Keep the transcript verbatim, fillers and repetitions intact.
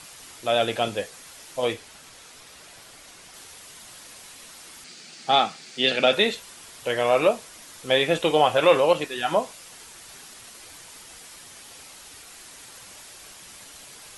La de Alicante. Hoy. Ah, ¿y es gratis recargarlo? ¿Me dices tú cómo hacerlo luego si te llamo?